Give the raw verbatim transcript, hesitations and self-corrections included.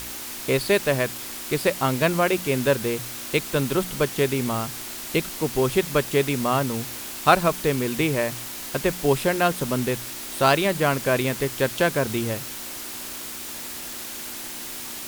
ਇਸੇ ਤਹਿਤ ਕਿਸੇ ਆਂਗਨਵਾੜੀ ਕੇਂਦਰ ਦੇ ਇੱਕ ਤੰਦਰੁਸਤ ਬੱਚੇ ਦੀ ਮਾਂ ਇੱਕ ਕੁਪੋਸ਼ਿਤ ਬੱਚੇ ਦੀ ਮਾਂ ਨੂੰ ਹਰ ਹਫ਼ਤੇ ਮਿਲਦੀ ਹੈ ਅਤੇ ਪੋਸ਼ਣ ਨਾਲ ਸੰਬੰਧਿਤ ਸਾਰੀਆਂ ਜਾਣਕਾਰੀਆਂ ਤੇ ਚਰਚਾ ਕਰਦੀ ਹੈ।